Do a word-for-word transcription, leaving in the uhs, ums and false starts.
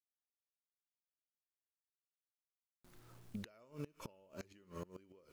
Dial in a new call as you normally would.